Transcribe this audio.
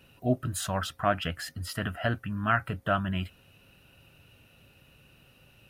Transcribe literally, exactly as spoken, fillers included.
open source projects instead of helping market dominating